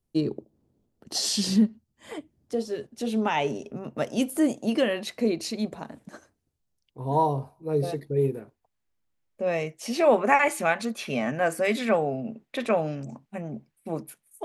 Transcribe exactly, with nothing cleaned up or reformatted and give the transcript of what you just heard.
吃，就是就是买一买一次一个人吃可以吃一盘。哦，那也是对可以的。对，其实我不太喜欢吃甜的，所以这种这种很复复